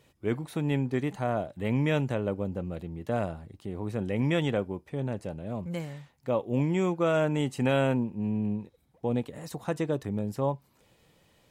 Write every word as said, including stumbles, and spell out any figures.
외국 손님들이 다 냉면 달라고 한단 말입니다. 이렇게 거기서는 냉면이라고 표현하잖아요. 네. 그러니까 옥류관이 지난 음, 번에 계속 화제가 되면서